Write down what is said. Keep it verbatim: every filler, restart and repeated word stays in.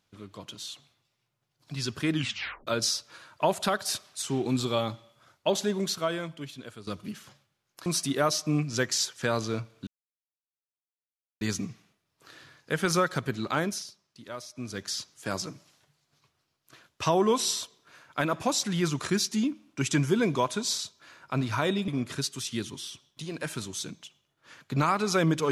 Gottes. Diese Predigt als Auftakt zu unserer Auslegungsreihe durch den Epheserbrief. Uns die ersten sechs Verse lesen. Epheser Kapitel eins, die ersten sechs Verse. Paulus, ein Apostel Jesu Christi, durch den Willen Gottes, an die Heiligen in Christus Jesus, die in Ephesus sind. Gnade sei mit euch